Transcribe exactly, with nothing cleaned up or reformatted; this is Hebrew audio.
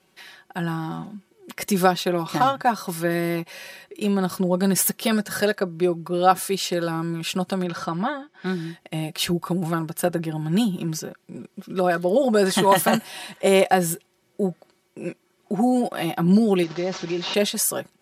על הכתיבה שלו כן. אחר כך, ואם אנחנו רגע נסכם את החלק הביוגרפי של שנות המלחמה, mm-hmm. כשהוא כמובן בצד הגרמני, אם זה לא היה ברור באיזשהו אופן, אז הוא, הוא אמור להתגייס בגיל שש עשרה,